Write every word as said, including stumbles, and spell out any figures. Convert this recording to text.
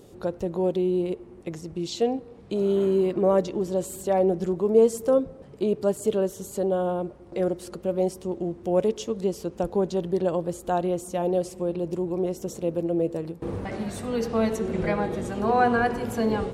U kategoriji Exhibition i mlađi uzrast sjajno drugo mjesto i plasirale su se na Europsko prvenstvo u Poreču gdje su također bile ove starije sjajne osvojile drugo mjesto, srebrnu medalju. I Šulo i Spomenut se pripremate za nova natjecanja?